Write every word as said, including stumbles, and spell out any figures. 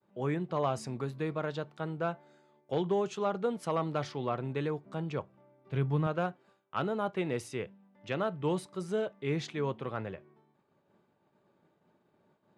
Oyun талаасын көздөй бара жатканда колдоочулардын саламдашууларын деле уккан жок. Трибунада анын ата-энеси жана дос кызы Эшли отурган эле.